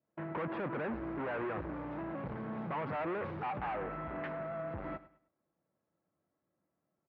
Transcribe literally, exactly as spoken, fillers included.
Coche, tren y avión. Vamos a darle a ave.